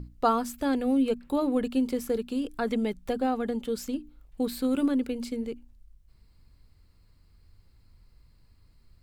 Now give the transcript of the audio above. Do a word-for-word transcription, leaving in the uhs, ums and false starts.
పాస్తాను ఎక్కువ ఉడికించేసరికి అది మెత్తగా అవడం చూసి ఉస్సూరుమనిపించింది.